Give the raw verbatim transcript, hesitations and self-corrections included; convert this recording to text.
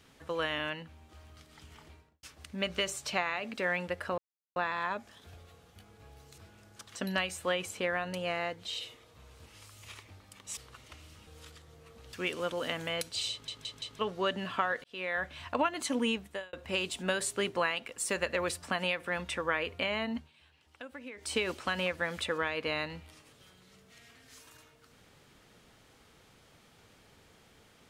balloon. Made this tag during the collab. Some nice lace here on the edge. Sweet little image. Little wooden heart here. I wanted to leave the page mostly blank so that there was plenty of room to write in. Over here too, plenty of room to write in.